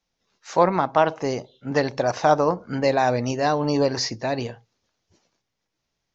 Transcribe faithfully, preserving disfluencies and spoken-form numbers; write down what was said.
Forma parte del trazado de la Avenida Universitaria.